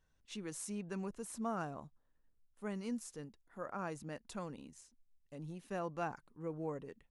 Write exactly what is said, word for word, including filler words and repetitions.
She received them with a smile. For an instant her eyes met Tony's, and he fell back, rewarded.